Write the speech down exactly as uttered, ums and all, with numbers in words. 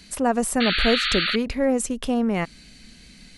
Leveson approached to greet her as he came in.